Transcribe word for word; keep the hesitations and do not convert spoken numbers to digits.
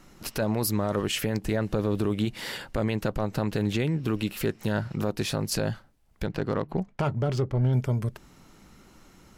temu zmarł święty Jan Paweł drugi. Pamięta pan tamten dzień, drugiego kwietnia dwa tysiące piątego roku? Tak, bardzo pamiętam, bo